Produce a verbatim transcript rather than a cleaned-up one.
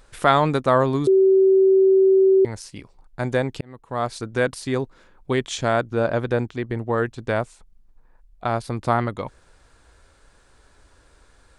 found that our loser a seal, and then came across a dead seal which had uh, evidently been worried to death uh, some time ago.